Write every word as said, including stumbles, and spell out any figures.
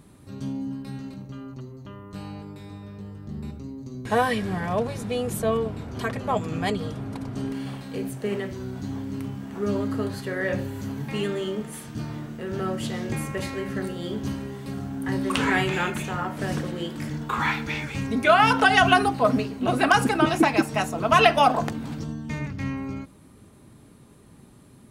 Ah, you are always being so, talking about money. It's been a roller coaster of feelings, emotions, especially for me. I've been crying non-stop for like a week. Cry, baby. Yo estoy hablando por mí. Los demás que no les hagas caso. Me vale gorro.